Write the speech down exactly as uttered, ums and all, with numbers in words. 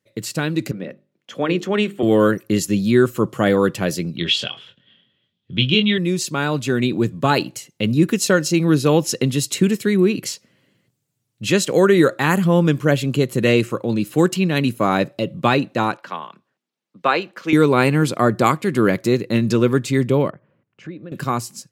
It's time to commit. twenty twenty-four is the year for prioritizing yourself. Begin your new smile journey with Byte, and you could start seeing results in just two to three weeks. Just order your at-home impression kit today for only fourteen ninety-five at byte dot com. Byte clear liners are doctor-directed and delivered to your door. Treatment costs